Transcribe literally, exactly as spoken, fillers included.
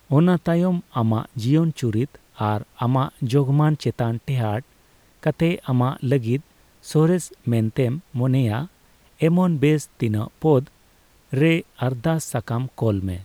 ᱚᱱᱟ ᱛᱟᱭᱚᱢ ᱟᱢᱟᱜ ᱡᱤᱭᱚᱱ ᱪᱩᱨᱤᱛ ᱟᱨ ᱟᱢᱟᱜ ᱡᱳᱜᱢᱟᱱ ᱪᱮᱛᱟᱱ ᱴᱮᱸᱦᱟᱴ ᱠᱟᱛᱮ ᱟᱢᱟᱜ ᱞᱟᱹᱜᱤᱫ ᱥᱚᱨᱮᱥ ᱢᱮᱱᱛᱮᱢ ᱢᱚᱱᱮᱭᱟ ᱮᱢᱚᱱ ᱵᱮᱥ ᱛᱤᱱᱟᱹᱜ ᱯᱚᱫ ᱨᱮ ᱟᱨᱫᱟᱥ ᱥᱟᱠᱟᱢ ᱠᱳᱞ ᱢᱮ ᱾